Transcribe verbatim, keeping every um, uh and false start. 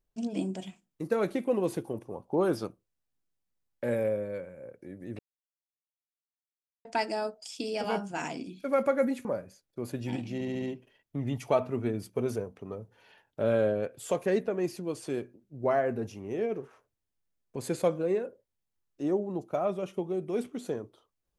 Me lembra. Então aqui quando você compra uma coisa, é, e- e Pagar o que você ela vai, você vale. vai pagar vinte mais, se você É. dividir em vinte e quatro vezes, por exemplo, né? É, só que aí também se você guarda dinheiro, você só ganha, eu no caso, acho que eu ganho dois por cento.